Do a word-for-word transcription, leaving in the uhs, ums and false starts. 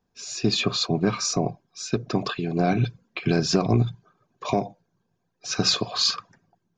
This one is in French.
C'est sur son versant septentrional que la Zorn prend sa source.